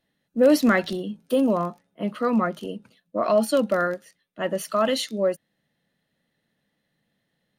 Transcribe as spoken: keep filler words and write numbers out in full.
Rosemarkie, Dingwall and Cromarty were also burghs by the Scottish wars.